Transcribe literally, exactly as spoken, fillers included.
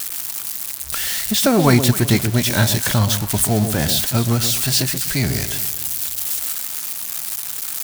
Is there a way to predict which asset class will perform best over a specific period?